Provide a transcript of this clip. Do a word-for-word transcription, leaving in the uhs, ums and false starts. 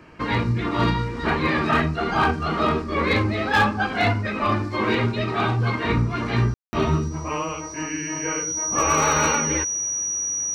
Así es.